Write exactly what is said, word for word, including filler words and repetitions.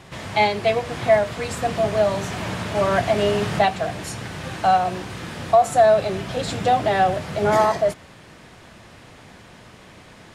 and they will prepare free simple wills for any veterans. Um, also, in case you don't know, in our office,